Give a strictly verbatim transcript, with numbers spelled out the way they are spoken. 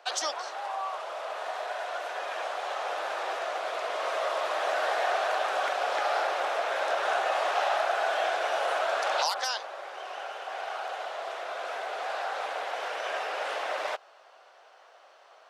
Selçuk. Hakan.